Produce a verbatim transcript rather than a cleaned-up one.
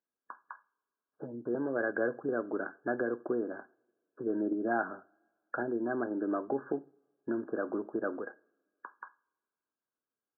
Ente y'amabara garikwiragura n'agarikwera eyemereire aha kandi eine amahembe magufu n'omukira gurikwiragura.